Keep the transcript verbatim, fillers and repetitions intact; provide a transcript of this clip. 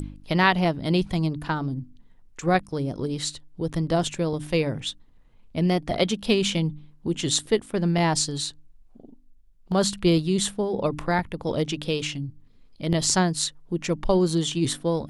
cannot have anything in common, directly at least, with industrial affairs, and that the education which is fit for the masses must be a useful or practical education, in a sense which opposes useful